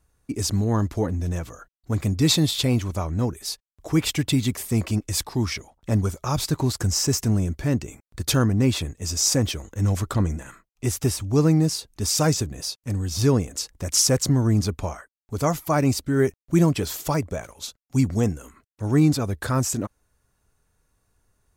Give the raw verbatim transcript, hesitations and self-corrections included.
is more important than ever. When conditions change without notice, quick strategic thinking is crucial. And with obstacles consistently impending, determination is essential in overcoming them. It's this willingness, decisiveness, and resilience that sets Marines apart. With our fighting spirit, we don't just fight battles, we win them. Marines are the constant...